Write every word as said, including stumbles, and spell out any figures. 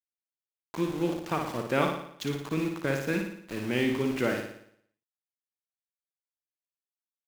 Good Rooftop Hotel, Joo Koon Crescent, and Marigold Drive.